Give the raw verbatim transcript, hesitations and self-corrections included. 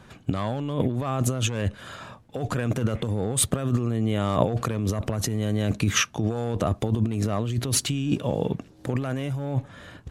No a on uvádza, že okrem teda toho ospravedlnenia, okrem zaplatenia nejakých škôd a podobných záležitostí, podľa neho